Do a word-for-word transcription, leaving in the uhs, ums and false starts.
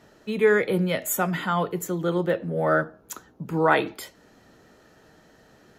sweeter, and yet somehow it's a little bit more bright.